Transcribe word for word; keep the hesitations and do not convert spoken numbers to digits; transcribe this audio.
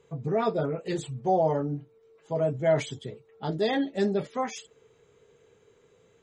a brother is born for adversity. And then in the first